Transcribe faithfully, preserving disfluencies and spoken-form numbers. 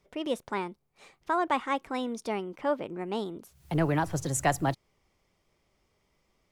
previous plan, followed by high claims during COVID, remains. I know we're not supposed to discuss much